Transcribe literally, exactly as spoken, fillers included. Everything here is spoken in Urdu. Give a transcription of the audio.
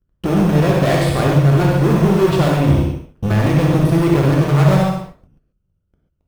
تم میرا ٹیکس فائل کرنا کیوں بھول گئے شالنی؟ میں نے کل تم سے یہ کرنے کو کہا تھا.